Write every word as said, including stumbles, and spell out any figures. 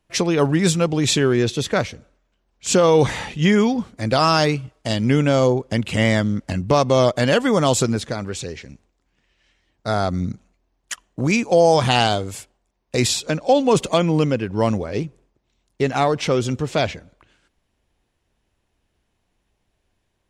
actually a reasonably serious discussion. So you and I and Nuno and Cam and Bubba and everyone else in this conversation, um, we all have a, an almost unlimited runway in our chosen profession.